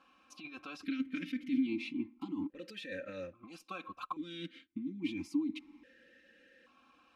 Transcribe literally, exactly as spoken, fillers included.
kde to je zkrátka efektivnější. Ano, protože uh, město jako takové může svůj